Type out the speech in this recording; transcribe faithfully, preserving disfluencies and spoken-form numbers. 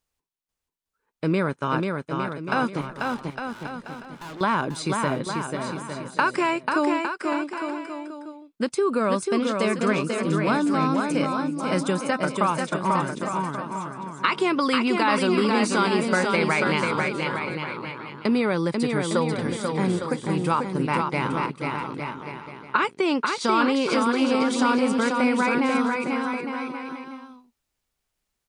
Amira thought, Amira thought, Amira thought, oh, okay, okay, okay, okay. Out loud, she said, she said, she said, okay, cool, okay, cool, cool. The two girls the two finished girls their drinks in drink, one long tip as Josepha crossed her arms. I can't believe you guys are leaving Shawnee's birthday right now. Right now, right now. Amira lifted Amira her shoulders and quickly dropped them back down. Back down. I think Shawnee is leaving Shawnee's birthday right now. Right now.